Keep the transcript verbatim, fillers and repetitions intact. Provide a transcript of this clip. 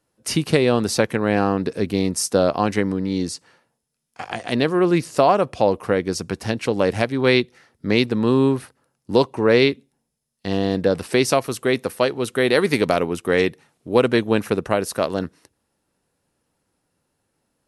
T K O in the second round against uh, Andre Muniz, I, I never really thought of Paul Craig as a potential light heavyweight. Made the move, looked great, and uh, the face-off was great. The fight was great. Everything about it was great. What a big win for the Pride of Scotland.